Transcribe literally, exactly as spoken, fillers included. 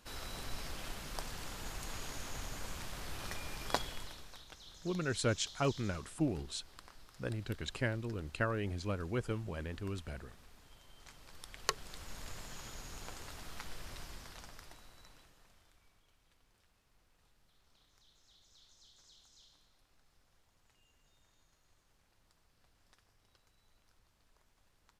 Women are such out-and-out fools. Then he took his candle and, carrying his letter with him, went into his bedroom.